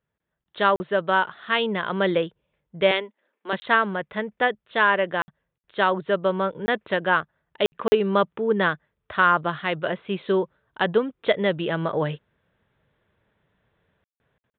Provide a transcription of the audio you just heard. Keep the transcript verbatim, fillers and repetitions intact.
ꯆꯥꯎꯖꯕ ꯍꯥꯏꯅ ꯑꯃ ꯂꯩ, ꯗꯦꯟ ꯃꯁꯥ ꯃꯊꯟꯇ ꯆꯥꯔꯒ ꯆꯥꯎꯖꯕꯃꯛ ꯅꯠꯇ꯭ꯔꯒ ꯑꯩꯈꯣꯏ ꯃꯄꯨꯅ ꯊꯥꯕ ꯍꯥꯏꯕ ꯑꯁꯤꯁꯨ ꯑꯗꯨꯝ ꯆꯠꯅꯕꯤ ꯑꯃ ꯑꯣꯏ꯫